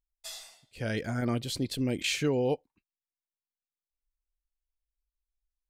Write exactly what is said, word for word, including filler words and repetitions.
Okay, and I just need to make sure